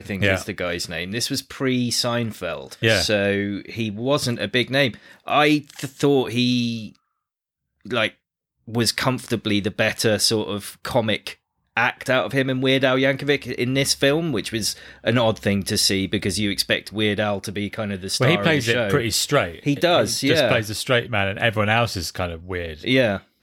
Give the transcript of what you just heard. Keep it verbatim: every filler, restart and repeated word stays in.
I think yeah. is the guy's name. This was pre-Seinfeld, yeah. so he wasn't a big name. I th- thought he like was comfortably the better sort of comic act out of him and Weird Al Yankovic in this film, which was an odd thing to see because you expect Weird Al to be kind of the star. Well, he plays of the show. It pretty straight. He does, he yeah. Just plays a straight man, and everyone else is kind of weird. Yeah.